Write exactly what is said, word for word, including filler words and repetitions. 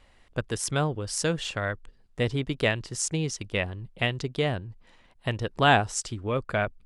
But the smell was so sharp that he began to sneeze again and again, and at last he woke up